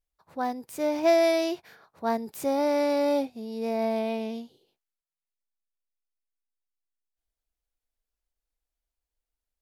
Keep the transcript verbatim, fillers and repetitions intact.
one day, one day.